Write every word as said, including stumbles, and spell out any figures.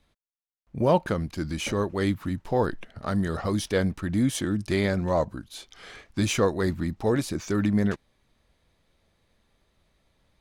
Welcome to the Shortwave Report. I'm your host and producer, Dan Roberts. The Shortwave Report is a thirty minute